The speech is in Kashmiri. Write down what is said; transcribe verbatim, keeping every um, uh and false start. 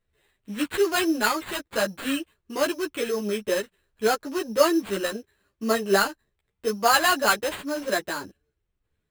یہِ چھُ وۄنۍ نو شیٚتھ ژتجی مربع کلومیٹر رۄقبہٕ دۄن ضِلعن منڈلا تہٕ بالاگھاٹس منٛز رٹان۔